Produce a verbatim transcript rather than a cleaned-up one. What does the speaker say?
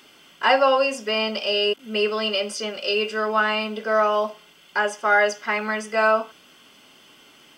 I've always been a Maybelline Instant Age Rewind girl as far as primers go.